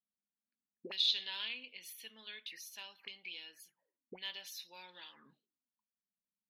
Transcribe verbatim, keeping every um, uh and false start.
The Shehnai is similar to South India's Nadaswaram.